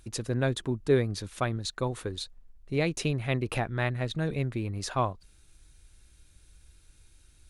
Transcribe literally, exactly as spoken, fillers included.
of the notable doings of famous golfers, the eighteen handicap man has no envy in his heart.